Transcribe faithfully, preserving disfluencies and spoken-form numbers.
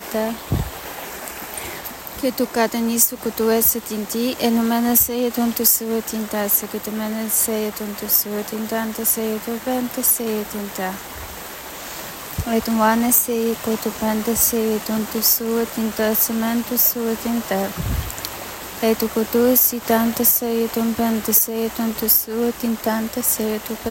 Che toccate nisso que tu esse tinti e non me ne sei tanto se tintesse che te me ne sei tanto se tintante sei tu pente sei tinta e tu me ne sei che tu pente sei tanto se tintesse mento se tinta e tu che tu si tante sei tu pente sei tanto se tintante sei tu